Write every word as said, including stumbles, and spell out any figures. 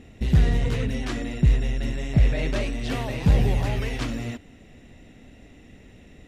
Hey, baby.